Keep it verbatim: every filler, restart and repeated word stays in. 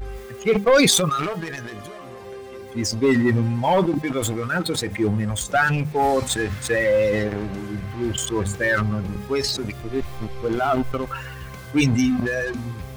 che poi sono all'ordine del giorno, perché ti svegli in un modo piuttosto che un altro, sei più o meno stanco, c'è, c'è il flusso esterno di questo, di quello, di quell'altro, quindi eh,